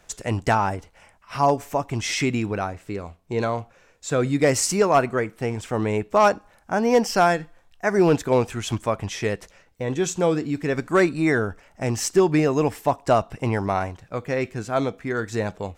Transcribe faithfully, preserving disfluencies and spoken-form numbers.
and died, how fucking shitty would I feel, you know? So you guys see a lot of great things from me, but on the inside, everyone's going through some fucking shit. And just know that you could have a great year and still be a little fucked up in your mind, okay? Because I'm a pure example